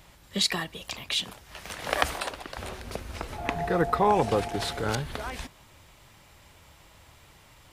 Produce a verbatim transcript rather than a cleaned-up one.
There's gotta be a connection. I got a call about this guy.